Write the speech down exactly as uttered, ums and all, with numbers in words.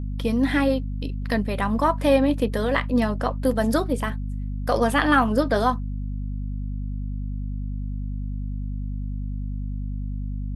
Kiến hay cần phải đóng góp thêm ấy thì tớ lại nhờ cậu tư vấn giúp thì sao? Cậu có sẵn lòng giúp tớ không?